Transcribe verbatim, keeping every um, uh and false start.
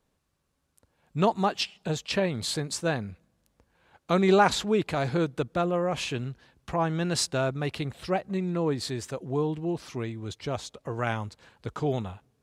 Not much has changed since then. Only last week I heard the Belarusian Prime Minister making threatening noises that World War Three was just around the corner.